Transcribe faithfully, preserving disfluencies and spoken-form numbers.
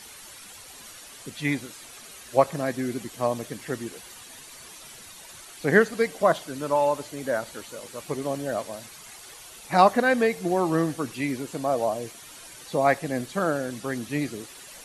But Jesus, what can I do to become a contributor? So here's the big question that all of us need to ask ourselves. I'll put it on your outline. How can I make more room for Jesus in my life so I can in turn bring Jesus